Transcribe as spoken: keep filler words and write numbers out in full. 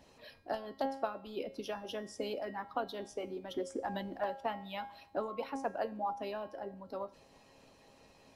تدفع باتجاه جلسة انعقاد جلسة لمجلس الأمن ثانية وبحسب المعطيات المتوفرة